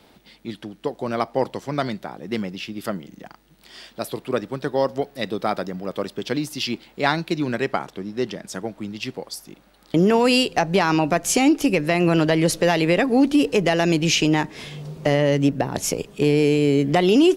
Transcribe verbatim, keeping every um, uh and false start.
Il tutto con l'apporto fondamentale dei medici di famiglia. La struttura di Pontecorvo è dotata di ambulatori specialistici e anche di un reparto di degenza con quindici posti. Noi abbiamo pazienti che vengono dagli ospedali per acuti e dalla medicina eh, di base. Dall'inizio